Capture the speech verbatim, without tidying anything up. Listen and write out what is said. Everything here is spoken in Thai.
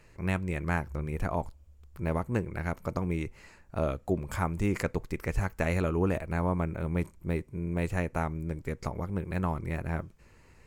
แนบเนียนมากตรงนี้ถ้าออกในวรรคหนึ่งนะครับก็ต้องมีกลุ่มคำที่กระตุกจิตกระชากใจให้เรารู้แหละนะว่ามันเออไม่ไม่ไม่ใช่ตามหนึ่งเจ็ดสองวรรคหนึ่งแน่นอนเนี่ยนะครับ